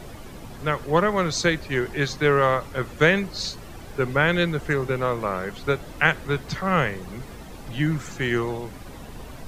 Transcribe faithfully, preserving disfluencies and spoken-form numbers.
Now, what I want to say to you is there are events, the man in the field in our lives, that at the time you feel